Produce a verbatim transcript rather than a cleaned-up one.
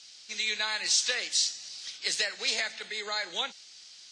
in the United States is that we have to be right one